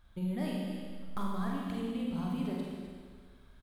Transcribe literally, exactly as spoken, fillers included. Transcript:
નિર્ણય અમારી ટીમની ભાવિ રચ